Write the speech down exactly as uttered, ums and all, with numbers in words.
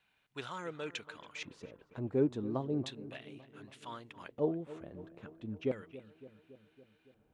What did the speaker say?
We'll hire a motor car, she said, and go to Lullington Bay and find my old friend Captain Jeremy.